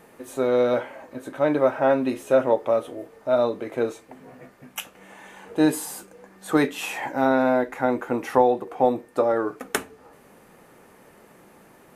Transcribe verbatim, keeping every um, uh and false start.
It's a it's a kind of a handy setup as well, because this switch uh, can control the pump dire